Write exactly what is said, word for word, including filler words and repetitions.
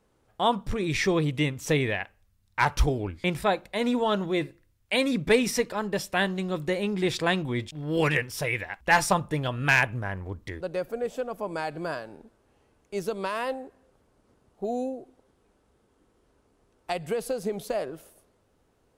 I'm pretty sure he didn't say that at all. In fact, anyone with any basic understanding of the English language wouldn't say that. That's something a madman would do. The definition of a madman is a man who addresses himself